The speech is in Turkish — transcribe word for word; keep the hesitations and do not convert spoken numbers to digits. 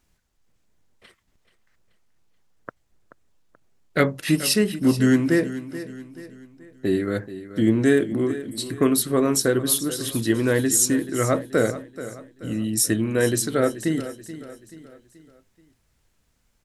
Abi peki şey bu düğünde eyvah. Düğünde bu içki konusu falan serbest olursa şimdi Cem'in ailesi rahat da e, Selin'in ailesi rahat değil.